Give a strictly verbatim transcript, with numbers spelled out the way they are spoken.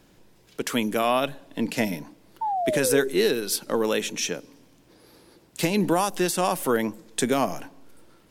between God and Cain, because there is a relationship. Cain brought this offering to God.